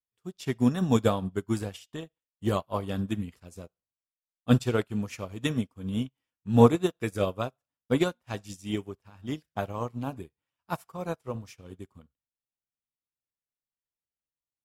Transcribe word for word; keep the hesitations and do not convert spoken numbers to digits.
تو چگونه مدام به گذشته یا آینده می‌خزد؟ آنچه را که مشاهده می‌کنی مورد قضاوت و یا تجزیه و تحلیل قرار نده. افکارت را مشاهده کن.